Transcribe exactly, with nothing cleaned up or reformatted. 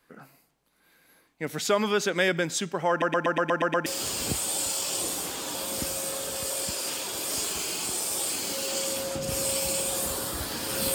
You know, for some of us, it may have been super hard. hard, hard, hard, hard, hard, hard.